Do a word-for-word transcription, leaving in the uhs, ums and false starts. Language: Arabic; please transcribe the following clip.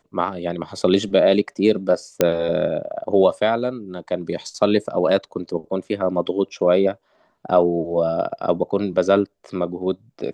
مع يعني ما حصليش بقالي كتير، بس آه، هو فعلا كان بيحصل لي في اوقات كنت بكون فيها مضغوط شوية، او آه، او بكون بذلت مجهود